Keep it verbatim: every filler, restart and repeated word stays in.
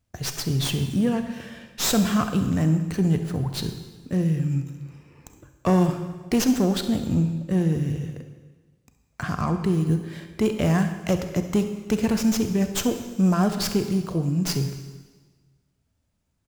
altså til Syrien og Irak, som har en eller anden kriminel fortid. Øh, og det, som forskningen øh, har afdækket, det er, at, at det, det kan der sådan set være to meget forskellige grunde til.